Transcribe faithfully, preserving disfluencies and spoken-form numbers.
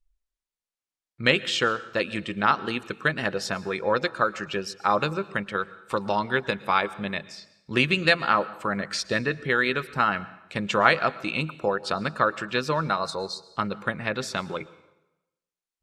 Make sure that you do not leave the printhead assembly or the cartridges out of the printer for longer than five minutes. Leaving them out for an extended period of time can dry up the ink ports on the cartridges or nozzles on the printhead assembly.